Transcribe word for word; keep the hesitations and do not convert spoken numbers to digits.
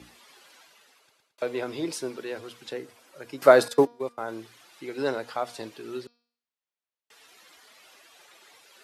Og vi ham hele tiden på det her hospital. Og der gik faktisk to uger fra han fik at vide, at han havde kræft, til han døde.